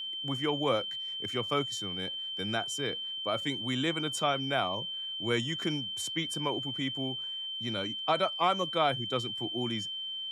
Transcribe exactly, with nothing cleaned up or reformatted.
with your work, if you're focusing on it, then that's it. But I think we live in a time now where you can speak to multiple people. You know, I don't, I'm a guy who doesn't put all these